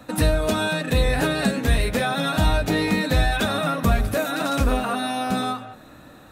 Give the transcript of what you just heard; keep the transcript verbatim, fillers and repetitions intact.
توريها الميقابي لعرضك ترها.